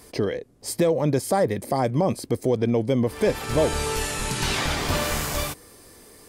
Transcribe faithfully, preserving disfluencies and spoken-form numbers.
electorate, still undecided five months before the November fifth vote.